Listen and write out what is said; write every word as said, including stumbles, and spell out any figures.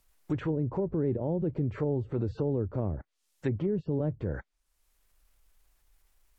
which will incorporate all the controls for the solar car. The gear selector,